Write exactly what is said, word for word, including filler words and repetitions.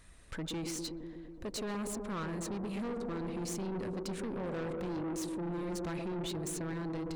produced. But to our surprise, we beheld one who seemed of a different order of beings from those by whom she was surrounded.